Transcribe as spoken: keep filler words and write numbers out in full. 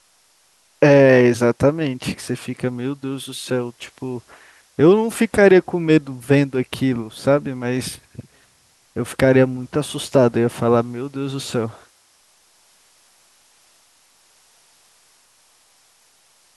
É, exatamente, que você fica, meu Deus do céu, tipo, eu não ficaria com medo vendo aquilo, sabe? Mas eu ficaria muito assustado, eu ia falar, meu Deus do céu.